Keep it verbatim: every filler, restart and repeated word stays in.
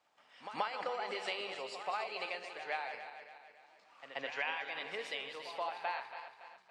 Michael and his angels fighting against the dragon, and the dragon and his angels fought back.